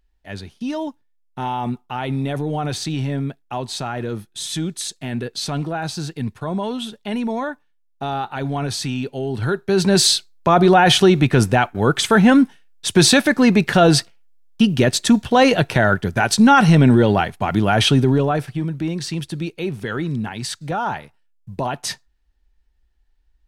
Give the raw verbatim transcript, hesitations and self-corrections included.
as a heel. Um, I never want to see him outside of suits and sunglasses in promos anymore. Uh, I want to see old Hurt Business Bobby Lashley because that works for him, specifically because he gets to play a character. That's not him in real life. Bobby Lashley, the real life human being, seems to be a very nice guy. But